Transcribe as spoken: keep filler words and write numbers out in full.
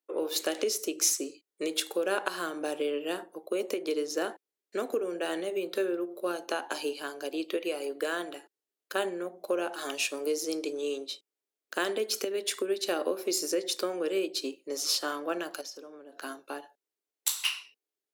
Statistics nikikora aha mbarira okwetegyereza n'okurundaana ebintu ebirikukwata aha ihanga ryaitu erya Uganda kandi n'okukora aha nshonga ezindi nyingi kandi ekitebe ekikuru kya ofiisi z'ekitongore eki nizishangwa na Kasiro omuri Kampala.